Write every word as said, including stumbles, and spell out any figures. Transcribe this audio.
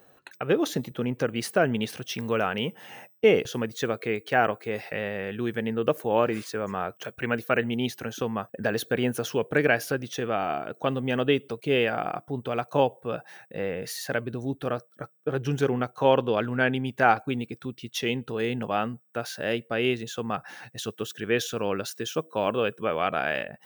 Avevo sentito un'intervista al ministro Cingolani e insomma diceva che è chiaro che eh, lui venendo da fuori diceva ma cioè, prima di fare il ministro insomma dall'esperienza sua pregressa diceva quando mi hanno detto che a, appunto alla COP eh, si sarebbe dovuto ra- ra- raggiungere un accordo all'unanimità, quindi che tutti i centonovantasei paesi insomma eh, sottoscrivessero lo stesso accordo, ho detto beh guarda è